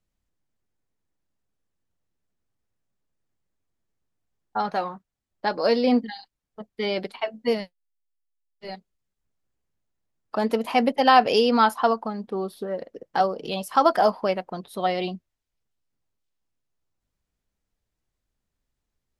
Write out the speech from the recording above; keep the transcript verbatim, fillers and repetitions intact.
اه طبعا. طب قولي انت، كنت بتحب كنت بتحب تلعب ايه مع اصحابك وانتوا ص... او يعني اصحابك او اخواتك وانتوا صغيرين؟